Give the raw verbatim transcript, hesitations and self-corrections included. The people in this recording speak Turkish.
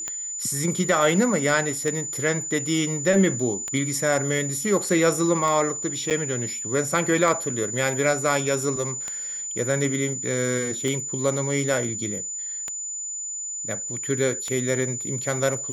Sizinki de aynı mı? Yani senin trend dediğinde mi bu bilgisayar mühendisi yoksa yazılım ağırlıklı bir şey mi dönüştü? Ben sanki öyle hatırlıyorum. Yani biraz daha yazılım ya da ne bileyim e, şeyin kullanımıyla ilgili. Ya bu türde şeylerin imkanların